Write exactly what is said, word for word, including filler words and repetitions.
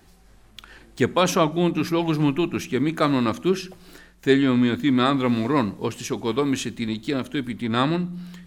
Και πάσο ακούουν τους λόγους μου τούτους και μη κάνουν αυτούς, θέλει ομοιωθεί με άνδρα μωρών, ώστε ισοκοδόμησε την οικία αυτού επί την άμμον